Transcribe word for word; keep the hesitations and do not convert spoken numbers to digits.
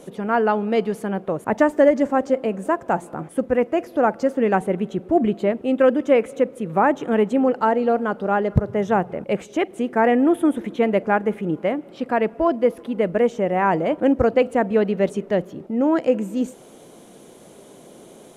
la un mediu sănătos. Această lege face exact asta. Sub pretextul accesului la servicii publice, introduce excepții vagi în regimul ariilor naturale protejate. Excepții care nu sunt suficient de clar definite și care pot deschide breșe reale în protecția biodiversității. Nu există